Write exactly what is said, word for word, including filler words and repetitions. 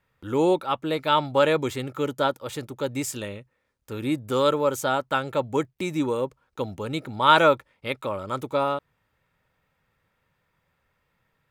लोक आपलें काम बरे भशेन करतात अशें तुका दिसलें, तरी दर वर्सा तांकां बडटी दिवप कंपनीक मारक हें कळना तुका?